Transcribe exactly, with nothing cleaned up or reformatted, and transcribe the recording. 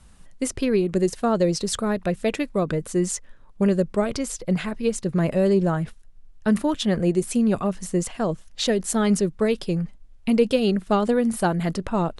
This period with his father is described by Frederick Roberts as one of the brightest and happiest of my early life. Unfortunately, the senior officer's health showed signs of breaking, and again father and son had to part.